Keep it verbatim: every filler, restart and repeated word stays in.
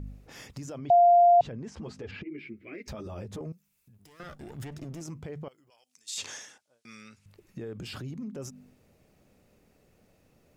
Dieser Mechanismus der chemischen Weiterleitung, der wird in diesem Paper überhaupt nicht ähm, beschrieben. Das